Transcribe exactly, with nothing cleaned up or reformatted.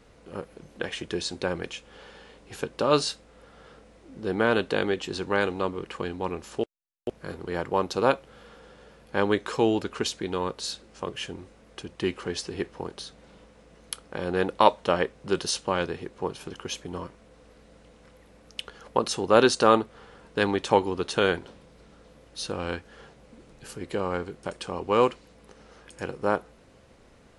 uh, actually do some damage. If it does, the amount of damage is a random number between one and four, and we add one to that, and we call the Crispy Knights function to decrease the hit points, and then update the display of the hit points for the Crispy Knight. Once all that is done, then we toggle the turn. So if we go over back to our world, edit that,